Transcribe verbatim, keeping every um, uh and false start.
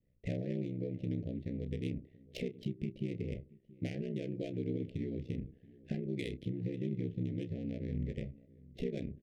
대화형 인공지능 검색 모델인 챗지피티에 대해 많은 연구와 노력을 기울여오신 한국의 김세준 교수님을 전화로 연결해 최근